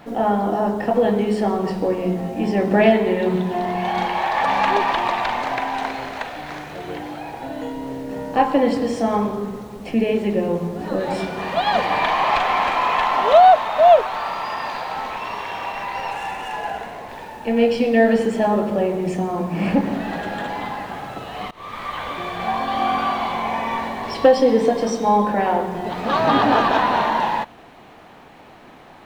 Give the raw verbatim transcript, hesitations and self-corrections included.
Uh, a couple of new songs for you. These are brand new. I finished this song two days ago, so it's it makes you nervous as hell to play a new song. Especially to such a small crowd.